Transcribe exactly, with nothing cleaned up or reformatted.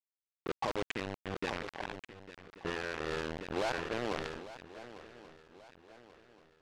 Republican, Democrat, they're left and right.